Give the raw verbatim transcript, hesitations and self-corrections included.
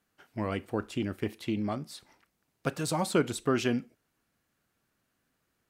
more like fourteen or fifteen months. But there's also dispersion